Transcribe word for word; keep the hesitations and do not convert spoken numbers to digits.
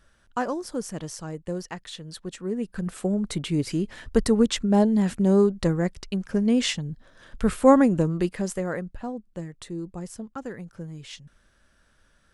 I also set aside those actions which really conform to duty, but to which men have no direct inclination, performing them because they are impelled thereto by some other inclination.